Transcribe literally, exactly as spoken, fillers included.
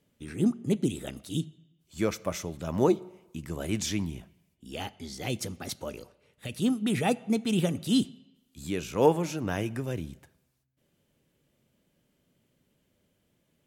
Бежим на перегонки. Еж пошел домой и говорит жене: я с зайцем поспорил. Хотим бежать на перегонки. Ежова жена и говорит: